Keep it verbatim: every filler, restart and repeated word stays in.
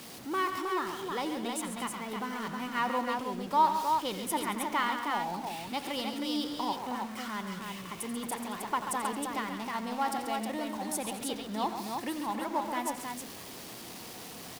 มากเท่าไหร่และอยู่ในสังกัดใดบ้างนะคะรวมไปถึงก็เห็นสถานการณ์ของนักเรียนที่ออกกลางคันอาจจะมีจากหลายปัจจัยด้วยกันนะคะไม่ว่าจะเป็นเรื่องของเศรษฐกิจเนาะเรื่องของระบบการศึกษา